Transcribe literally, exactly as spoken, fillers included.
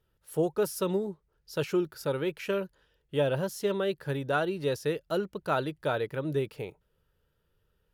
Focus समूह, सशुल्क सर्वेक्षण या रहस्यमय खरीदारी जैसे अल्पकालिक कार्यक्रम देखें।